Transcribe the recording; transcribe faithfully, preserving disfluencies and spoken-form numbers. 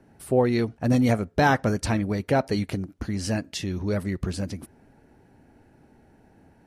for you. And then you have it back by the time you wake up that you can present to whoever you're presenting.